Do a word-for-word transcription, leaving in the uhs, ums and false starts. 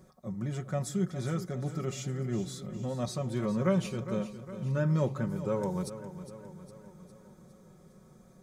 Ближе к концу Экклезиаст как будто расшевелился. Но на самом деле он и раньше это намеками давал.